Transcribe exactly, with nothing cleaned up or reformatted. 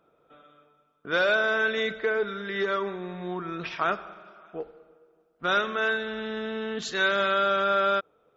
ذلك اليوم الحق فمن شاء